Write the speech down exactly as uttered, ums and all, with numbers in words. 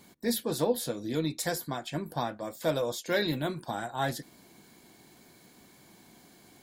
This was also the only Test match umpired by fellow Australian umpire Isaac